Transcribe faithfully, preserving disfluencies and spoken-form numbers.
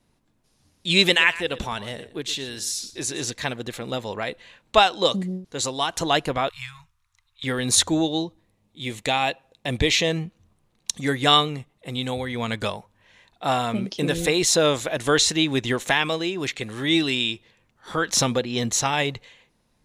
you even acted upon it, which is, is, is a kind of a different level, right? But look, mm-hmm. there's a lot to like about you. You're in school, you've got ambition, you're young, and you know where you want to go. Um, in the face of adversity with your family, which can really hurt somebody inside,